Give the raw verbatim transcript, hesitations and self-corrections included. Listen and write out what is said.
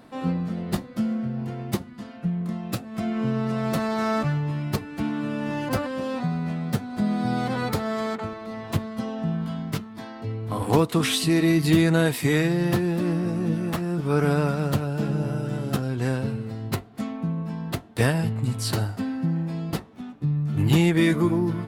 Вот уж середина февраля, пятница, дни бегут